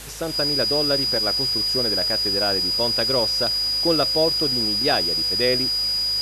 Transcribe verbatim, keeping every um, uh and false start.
sessantamila dollari per la costruzione della cattedrale di Ponta Grossa, con l'apporto di migliaia di fedeli